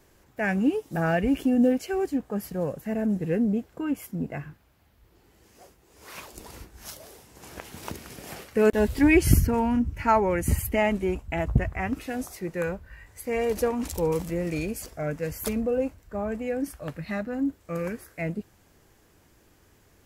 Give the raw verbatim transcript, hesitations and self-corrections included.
땅이 마을의 기운을 채워줄 것으로 사람들은 믿고 있습니다. The, the three stone towers standing at the entrance to the Saejonggo village are the symbolic guardians of heaven, earth, and